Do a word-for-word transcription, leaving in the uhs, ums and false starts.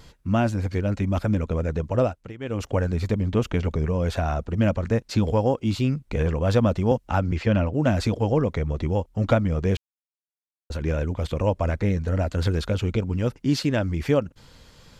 más decepcionante imagen de lo que va de temporada. Primeros cuarenta y siete minutos, que es lo que duró esa primera parte, sin juego y sin, que es lo más llamativo, ambición alguna, sin juego, lo que motivó un cambio de salida de Lucas Torró para que entrara tras el descanso Iker Muñoz, y sin ambición.